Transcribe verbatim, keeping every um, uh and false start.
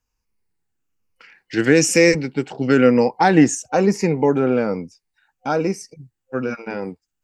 Je vais essayer de te trouver le nom. Alice. Alice in Borderland. Alice in Borderland.